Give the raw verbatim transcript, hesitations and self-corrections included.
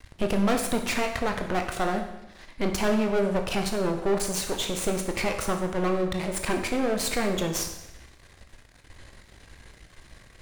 He can mostly track like a blackfellow and tell you whether the cattle or horses which he sees the tracks of are belonging to his country or strangers.